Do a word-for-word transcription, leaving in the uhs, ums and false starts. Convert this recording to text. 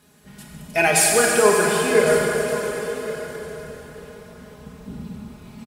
And I swept over here